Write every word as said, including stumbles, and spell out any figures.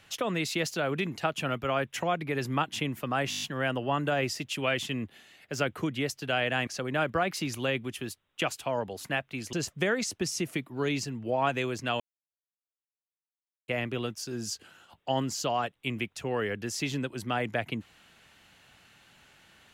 touched on this yesterday. We didn't touch on it, but I tried to get as much information around the one-day situation as I could yesterday at AIMS. So we know breaks his leg, which was just horrible, snapped his leg. There's a very specific reason why there was no ambulances on site in Victoria, a decision that was made back in